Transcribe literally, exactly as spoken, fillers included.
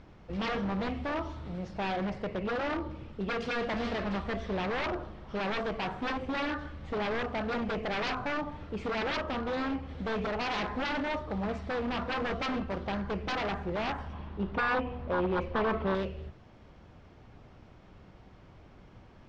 malos momentos en, esta, en este periodo, y yo quiero también reconocer su labor, su labor de paciencia, su labor también de trabajo y su labor también de llegar a acuerdos como este, un acuerdo tan importante para la ciudad, y que eh, espero que